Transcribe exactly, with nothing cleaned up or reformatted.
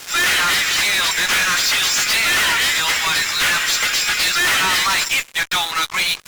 And then I still stand. Nobody's left to do what I like. If you don't agree,